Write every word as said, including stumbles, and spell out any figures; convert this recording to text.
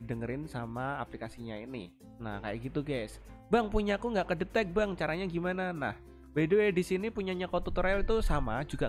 dengerin sama aplikasinya ini. Nah kayak gitu guys. Bang, punyaku nggak kedetek bang, caranya gimana? Nah by the way di sini punyanya Kotutorial itu sama juga